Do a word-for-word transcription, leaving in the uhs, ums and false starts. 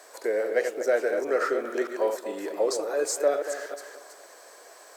Auf der rechten Seite einen wunderschönen Blick auf die Außenalster.